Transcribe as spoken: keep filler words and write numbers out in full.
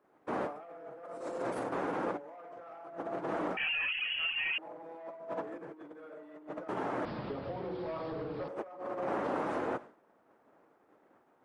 يقول صاحب الفترة